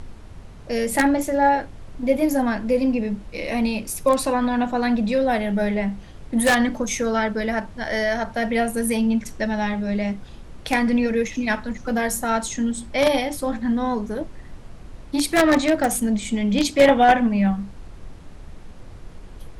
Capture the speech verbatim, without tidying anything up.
Ee, sen mesela dediğim zaman dediğim gibi e, hani spor salonlarına falan gidiyorlar ya böyle düzenli koşuyorlar böyle hatta e, hatta biraz da zengin tiplemeler böyle kendini yoruyor şunu yaptım şu kadar saat şunu e sonra ne oldu? Hiçbir amacı yok aslında düşününce hiçbir yere varmıyor.